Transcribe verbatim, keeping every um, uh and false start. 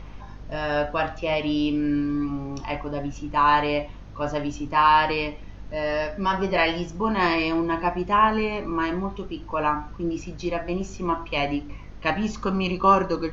eh, quartieri mh, ecco, da visitare, cosa visitare, eh, ma vedrai, Lisbona è una capitale ma è molto piccola, quindi si gira benissimo a piedi. Capisco e mi ricordo che